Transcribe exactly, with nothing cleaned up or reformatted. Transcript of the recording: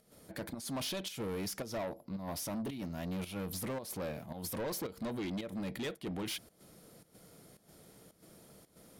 как на сумасшедшую и сказал: но, Сандрин, они же взрослые. У взрослых новые нервные клетки больше